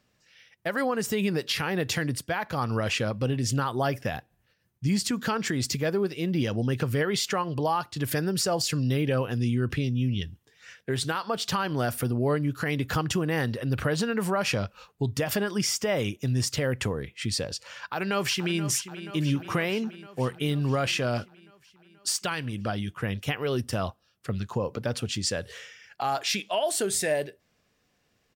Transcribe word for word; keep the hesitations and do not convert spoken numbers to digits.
Everyone is thinking that China turned its back on Russia, but it is not like that. These two countries, together with India, will make a very strong bloc to defend themselves from NATO and the European Union. There's not much time left for the war in Ukraine to come to an end, and the president of Russia will definitely stay in this territory, she says. I don't know if she means she means in Ukraine or in Russia, stymied by Ukraine. Can't really tell from the quote, but that's what she said. Uh, she also said